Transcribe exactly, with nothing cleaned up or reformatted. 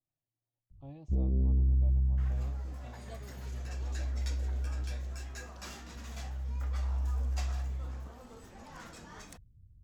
آیا سازمان ملل متحد